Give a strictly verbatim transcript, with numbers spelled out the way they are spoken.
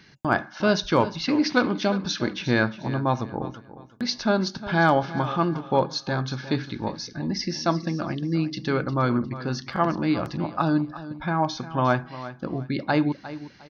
Right, first job. You see this little jumper switch here on the motherboard? This turns the power from one hundred watts down to fifty watts, and this is something that I need to do at the moment because currently I do not own a power supply that will be able